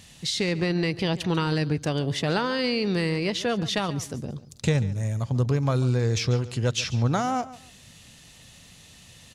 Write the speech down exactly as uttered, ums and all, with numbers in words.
שבין קריית שמונה לביתר ירושלים, יש שוער בשער מסתבר. כן, אנחנו מדברים על שוער קריית שמונה,